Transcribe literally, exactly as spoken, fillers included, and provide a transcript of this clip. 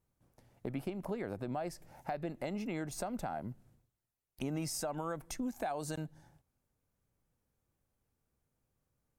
It became clear that the mice had been engineered sometime in the summer of two thousand